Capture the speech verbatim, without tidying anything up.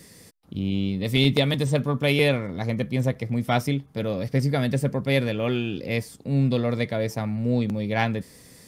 Y definitivamente ser pro player, la gente piensa que es muy fácil, pero específicamente ser pro player de LoL es un dolor de cabeza muy, muy grande.